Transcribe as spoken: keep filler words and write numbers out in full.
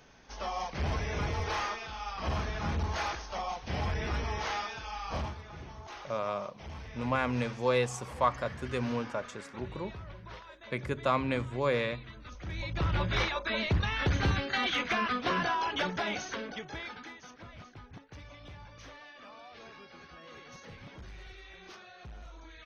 Stop party like a rock, party like a rock star, party like a rock. Nu mai am nevoie să fac atât de mult acest lucru, pe cât am nevoie